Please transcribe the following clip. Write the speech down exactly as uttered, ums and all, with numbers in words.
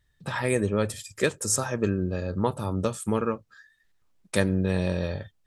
ده حاجة دلوقتي افتكرت صاحب ال- المطعم ده في مرة كان